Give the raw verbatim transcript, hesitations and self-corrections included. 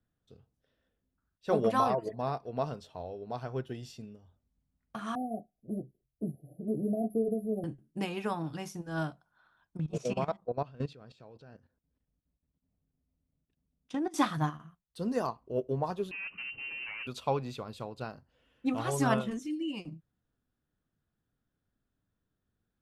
是，像我不我妈，知道有些我妈，我妈很潮，我妈还会追星呢。啊，你你你你们追的是哪一种类型的明我我妈，星？我妈很喜欢肖战。真的假的？真的呀，我我妈就是就超级喜欢肖战。你妈然后呢，喜欢陈情令？